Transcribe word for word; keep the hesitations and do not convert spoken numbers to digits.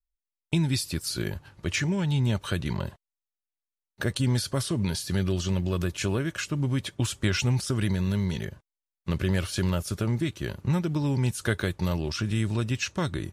Инвестиции. Почему они необходимы? Какими способностями должен обладать человек, чтобы быть успешным в современном мире? Например, в семнадцатом веке надо было уметь скакать на лошади и владеть шпагой,